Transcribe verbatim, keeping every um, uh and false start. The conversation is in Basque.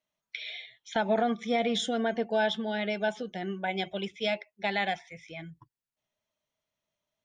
Zaborrontziari su emateko asmoa ere bazuten, baina poliziak galarazi zien.